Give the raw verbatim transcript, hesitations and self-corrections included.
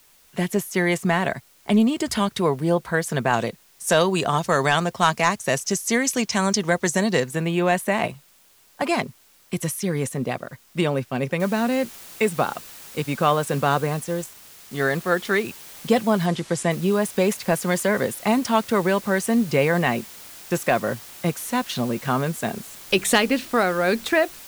That's a serious matter, and you need to talk to a real person about it. So we offer around-the-clock access to seriously talented representatives in the U S A. Again, it's a serious endeavor. The only funny thing about it is Bob. If you call us and Bob answers, you're in for a treat. Get one hundred percent U S-based customer service and talk to a real person day or night. Discover exceptionally common sense. Excited for a road trip?